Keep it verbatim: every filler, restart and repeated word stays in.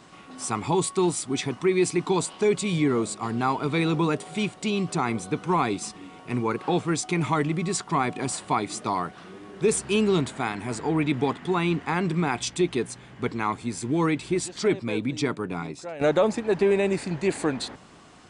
Some hostels, which had previously cost thirty euros, are now available at fifteen times the price, and what it offers can hardly be described as five-star. This England fan has already bought plane and match tickets, but now he's worried his trip may be jeopardized. I don't think they're doing anything different.